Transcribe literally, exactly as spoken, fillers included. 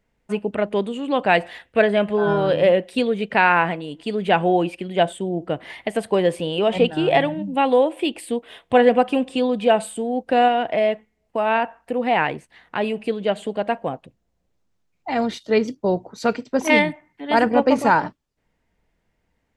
básico para todos os locais. Por exemplo, Ah, é, quilo de carne, quilo de arroz, quilo de açúcar, essas coisas assim. Eu é achei que era um não. valor fixo. Por exemplo, aqui um quilo de açúcar é quatro reais. Aí o quilo de açúcar tá quanto? É uns três e pouco. Só que, tipo assim, É, três e para pra pouco pra quatro. pensar.